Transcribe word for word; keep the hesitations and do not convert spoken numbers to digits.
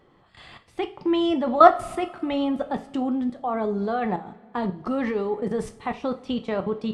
Sikh mean, the word Sikh means a student or a learner. A guru is a special teacher who teaches